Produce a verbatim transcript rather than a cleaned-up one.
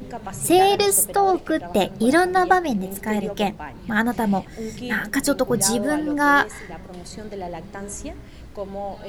セールストークっていろんな場面で使えるけん、まあ、あなたもなんかちょっとこう自分が